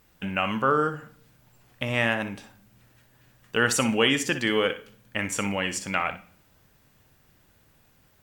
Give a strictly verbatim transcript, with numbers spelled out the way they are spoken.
a number, and there are some ways to do it and some ways to not.